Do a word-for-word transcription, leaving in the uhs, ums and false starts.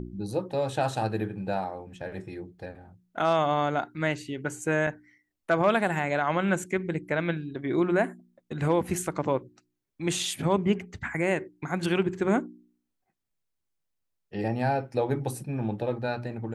بالظبط، هو شعشع اللي بندع ومش عارف ايه وبتاع. اه اه لا ماشي بس آه، طب هقول لك على حاجه، لو عملنا سكيب للكلام اللي بيقوله ده اللي هو فيه السقطات، مش هو بيكتب حاجات محدش غيره بيكتبها؟ يعني هت- لو جيت بصيت من المنطلق ده هتلاقي إن كل